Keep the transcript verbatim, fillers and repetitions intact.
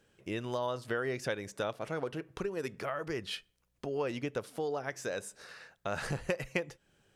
In-laws, very exciting stuff. I'll talk about putting away the garbage. Boy, you get the full access. Uh, and